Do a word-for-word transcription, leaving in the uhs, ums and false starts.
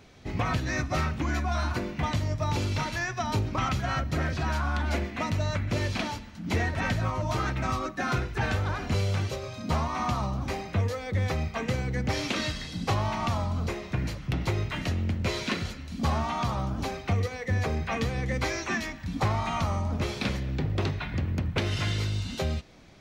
My liver quiver, my liver, my liver, my blood pressure high, my blood pressure. Yet I don't want no doctor. Oh, a reggae, a reggae music. Oh, oh, a reggae, a reggae music. Oh.